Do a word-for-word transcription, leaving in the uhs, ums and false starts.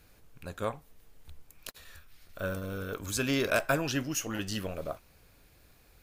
D'accord? Euh, vous allez allongez-vous sur le divan là-bas.